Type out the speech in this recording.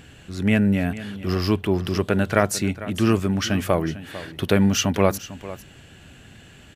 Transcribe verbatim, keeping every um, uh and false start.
zmiennie, dużo rzutów, dużo penetracji i dużo wymuszeń fauli. Tutaj muszą Polacy